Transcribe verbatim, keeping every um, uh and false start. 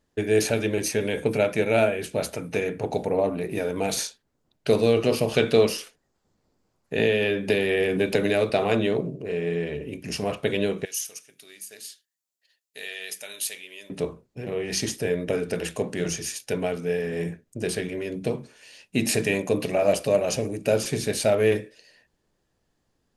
de esas dimensiones contra la Tierra es bastante poco probable y además todos los objetos eh, de determinado tamaño, eh, incluso más pequeños que esos que tú dices, eh, están en seguimiento. Eh, Hoy existen radiotelescopios y sistemas de, de seguimiento y se tienen controladas todas las órbitas y se sabe